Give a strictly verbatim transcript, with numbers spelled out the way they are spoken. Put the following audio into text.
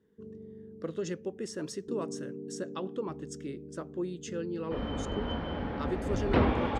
Protože popisem situace se automaticky zapojí čelní lalokoskup a vytvořená trať